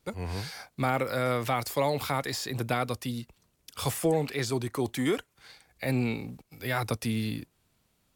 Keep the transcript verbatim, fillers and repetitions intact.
Mm-hmm. Maar uh, waar het vooral om gaat is inderdaad dat die gevormd is door die cultuur. En ja, dat die